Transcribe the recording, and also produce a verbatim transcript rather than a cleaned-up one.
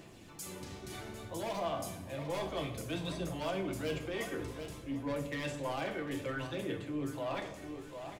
Aloha and welcome to Business in Hawaii with Reg Baker. We broadcast live every Thursday at two o'clock.